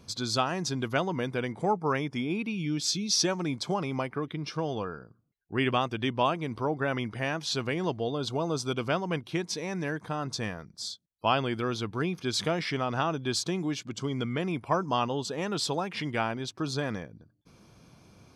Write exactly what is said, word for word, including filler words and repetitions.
designs and development that incorporate the A D U C seventy twenty microcontroller. Read about the debug and programming paths available as well as the development kits and their contents. Finally, there is a brief discussion on how to distinguish between the many part models and a selection guide is presented.